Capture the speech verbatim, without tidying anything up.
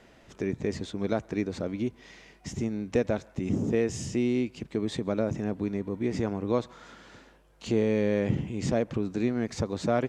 Δεύτερη θέση ο Σουμιλάς, τρίτος Αυγή. Στην τέταρτη θέση και πιο πίσω η Παλάτα Αθήνα που είναι υποπίεση, Αμοργός και η Cyprus Dream, εξακόσια.